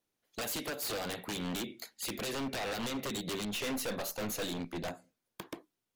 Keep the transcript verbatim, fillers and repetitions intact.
La situazione, quindi, si presentò alla mente di De Vincenzi abbastanza limpida.